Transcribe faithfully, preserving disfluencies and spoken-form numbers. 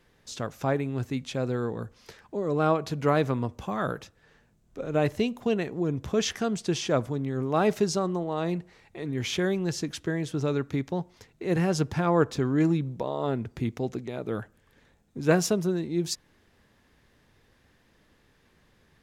start fighting with each other or or allow it to drive them apart. But I think when it when push comes to shove, when your life is on the line and you're sharing this experience with other people, it has a power to really bond people together. Is that something that you've seen?